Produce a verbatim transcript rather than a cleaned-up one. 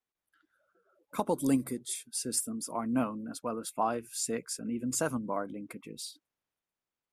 Coupled linkage systems are known, as well as five, six, and even seven bar linkages.